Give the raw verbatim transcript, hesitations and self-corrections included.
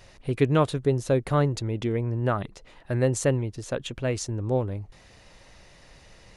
He could not have been so kind to me during the night, and then send me to such a place in the morning.